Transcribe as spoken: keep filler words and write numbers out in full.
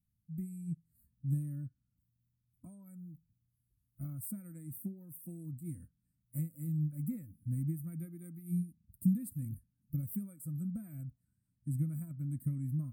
be there on uh, Saturday for Full Gear. And, and again, maybe it's my W W E conditioning, but I feel like something bad is going to happen to Cody's mom.